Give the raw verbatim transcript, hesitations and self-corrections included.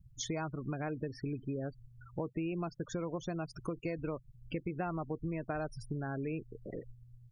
οι άνθρωποι μεγαλύτερης ηλικίας, ότι είμαστε, ξέρω εγώ, σε ένα αστικό κέντρο και πηδάμε από τη μία ταράτσα στην άλλη.